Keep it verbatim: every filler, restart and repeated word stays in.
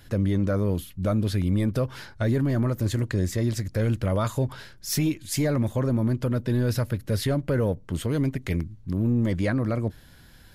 también dado, dando seguimiento. Ayer me llamó la atención lo que decía ahí el secretario del Trabajo. Sí, sí, a lo mejor de momento no ha tenido esa afectación, pero pues obviamente que en un mediano, largo